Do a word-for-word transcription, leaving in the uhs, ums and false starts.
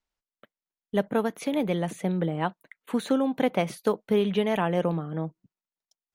L'approvazione dell'assemblea fu solo un pretesto per il generale romano.